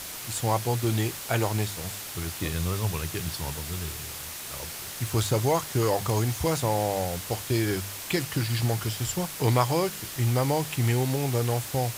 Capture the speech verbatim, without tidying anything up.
qui sont abandonnés à leur naissance. Parce qu'il y a une raison pour laquelle ils sont abandonnés. Alors, il faut savoir que, encore une fois, sans porter quelque jugement que ce soit, au Maroc, une maman qui met au monde un enfant